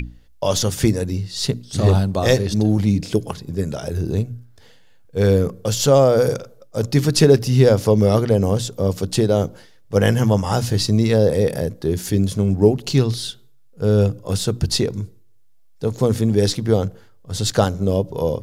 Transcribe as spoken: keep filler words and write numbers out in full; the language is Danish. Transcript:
Og så finder de simpelthen alt fest. muligt lort i den lejlighed, ikke? Øh, og, så, og det fortæller de her fra Mørkeland også, og fortæller, hvordan han var meget fascineret af at øh, finde sådan nogle roadkills, øh, og så partere dem. Der kunne han finde vaskebjørn, og så skar den op, og